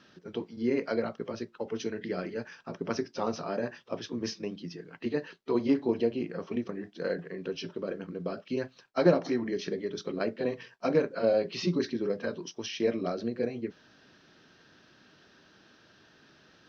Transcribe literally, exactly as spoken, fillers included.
तो ये अगर आपके पास एक अपॉर्चुनिटी आ रही है, आपके पास एक चांस आ रहा है, तो आप इसको मिस नहीं कीजिएगा, ठीक है। तो ये कोरिया की फुली फंडेड इंटर्नशिप के बारे में हमने बात की है। अगर आपको ये वीडियो अच्छी लगी है तो इसको लाइक करें, अगर आ, किसी को इसकी जरूरत है तो उसको शेयर लाजमी करें। ये